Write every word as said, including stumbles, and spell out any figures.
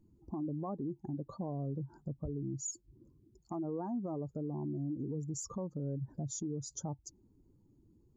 upon the body and called the police. On arrival of the lawmen, it was discovered that she was chopped